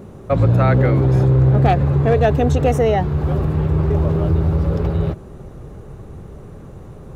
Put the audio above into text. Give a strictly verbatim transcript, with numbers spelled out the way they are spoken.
Couple tacos. Okay, here we go. Kimchi quesadilla.